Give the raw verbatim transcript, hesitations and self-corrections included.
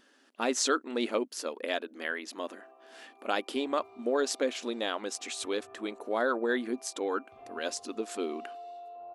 "I certainly hope so," added Mary's mother. "But I came up more especially now, Mister Swift, to inquire where you had stored the rest of the food."